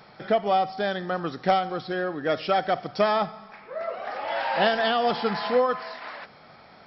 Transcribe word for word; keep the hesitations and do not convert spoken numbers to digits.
A couple outstanding members of Congress here. We got Shaka Fattah and Allison Swartz.